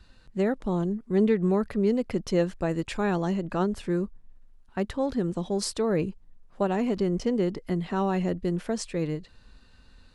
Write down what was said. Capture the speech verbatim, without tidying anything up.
Thereupon, rendered more communicative by the trial I had gone through, I told him the whole story, what I had intended and how I had been frustrated.